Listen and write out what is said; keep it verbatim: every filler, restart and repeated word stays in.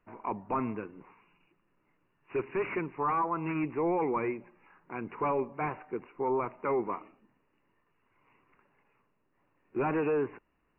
abundance, sufficient for our needs always, and twelve baskets full left over. That it is